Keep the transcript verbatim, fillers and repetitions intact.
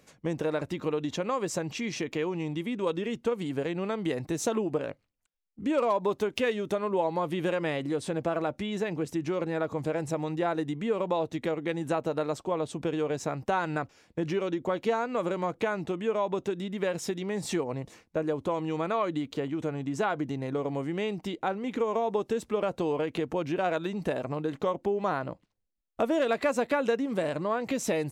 mentre l'articolo diciannove sancisce che ogni individuo ha diritto a vivere in un ambiente salubre. Biorobot che aiutano l'uomo a vivere meglio. Se ne parla a Pisa in questi giorni alla conferenza mondiale di biorobotica organizzata dalla Scuola Superiore Sant'Anna. Nel giro di qualche anno avremo accanto biorobot di diverse dimensioni, dagli automi umanoidi che aiutano i disabili nei loro movimenti al microrobot esploratore che può girare all'interno del corpo umano. Avere la casa calda d'inverno anche senza